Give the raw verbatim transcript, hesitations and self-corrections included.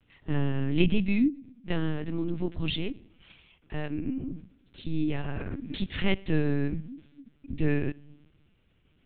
euh, les débuts d'un, de mon nouveau projet euh, qui, euh, qui traite euh, de